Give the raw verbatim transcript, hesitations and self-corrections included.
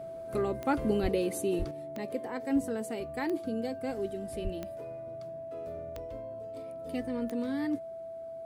kelopak bunga daisy. Nah, kita akan selesaikan hingga ke ujung sini. Oke teman-teman,